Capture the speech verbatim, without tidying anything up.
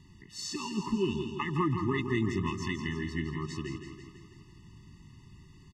So cool. I've heard great things about Saint Mary's University.